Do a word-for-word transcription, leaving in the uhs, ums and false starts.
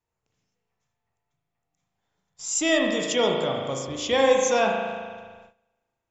Всем девчонкам посвящается